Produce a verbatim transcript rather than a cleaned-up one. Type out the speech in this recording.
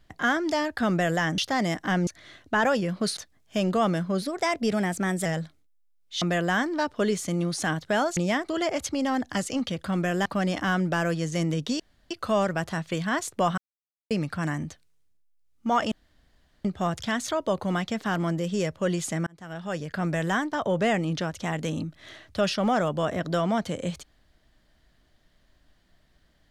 امن در کامبرلند، شتن امن برای حضور هنگام حضور در بیرون از منزل. کامبرلند و پلیس نیو ساوت ولز دول اطمینان از اینکه کامبرلند مکانی امن برای زندگی، کار و تفریح است با هم می کنند. ما این پادکست را با کمک فرماندهی پلیس منطقه های کامبرلند و اوبرن ایجاد کرده ایم تا شما را با اقدامات احتیاطی